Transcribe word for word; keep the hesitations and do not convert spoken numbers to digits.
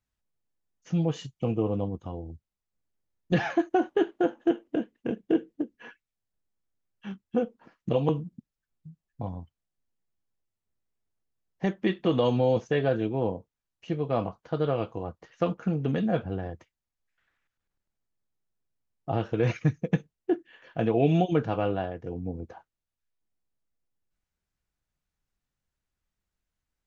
숨못 쉴 정도로 너무 더워. 너무, 어, 햇빛도 너무 세가지고 피부가 막 타들어갈 것 같아. 선크림도 맨날 발라야 돼. 아, 그래? 아니, 온몸을 다 발라야 돼, 온몸을 다.